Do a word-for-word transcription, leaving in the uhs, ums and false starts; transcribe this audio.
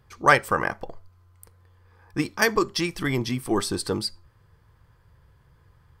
right from Apple. The iBook G three and G four systems